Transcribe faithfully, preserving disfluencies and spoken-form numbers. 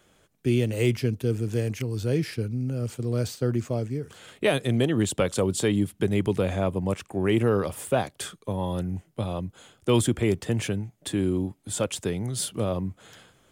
be an agent of evangelization uh, for the last thirty-five years. Yeah, in many respects, I would say you've been able to have a much greater effect on um, those who pay attention to such things. Um,